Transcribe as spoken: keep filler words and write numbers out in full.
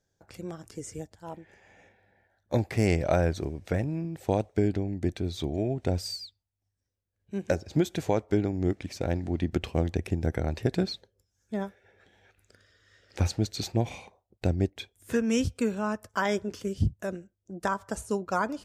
akklimatisiert haben. Okay, also wenn Fortbildung bitte so, dass mhm. also es müsste Fortbildung möglich sein, wo die Betreuung der Kinder garantiert ist. Ja. Was müsste es noch damit? Für mich gehört eigentlich, ähm, darf das so gar nicht